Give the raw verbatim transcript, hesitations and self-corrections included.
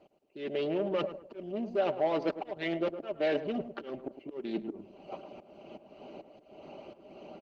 que nenhuma camisa rosa correndo através de um campo florido.